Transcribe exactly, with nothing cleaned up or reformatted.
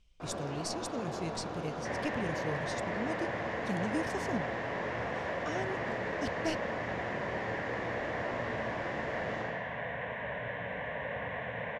Πιστολήσεις στο Γραφείο Εξυπηρέτησης και Πληροφόρησης του Δημότη για να διορθωθούν. Αν υπέ...